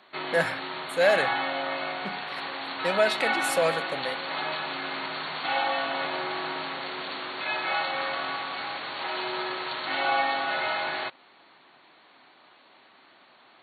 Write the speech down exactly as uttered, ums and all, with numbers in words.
Sério? Eu acho que é de soja também.